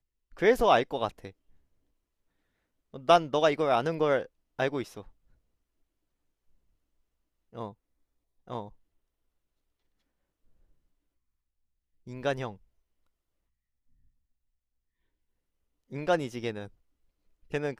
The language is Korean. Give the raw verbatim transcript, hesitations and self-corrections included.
그래서 알 것 같아. 난 너가 이걸 아는 걸 알고 있어. 어, 어. 인간형. 인간이지, 걔는. 걔는